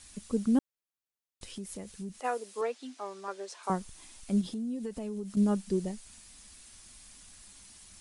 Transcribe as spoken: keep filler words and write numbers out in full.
I could not, he said, without breaking our mother's heart, and he knew that I would not do that.